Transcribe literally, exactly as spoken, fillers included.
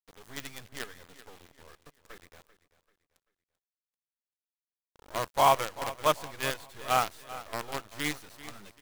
for the reading and hearing of his holy word. Let's pray together. Our Father, what a blessing it is to us, our Lord Jesus,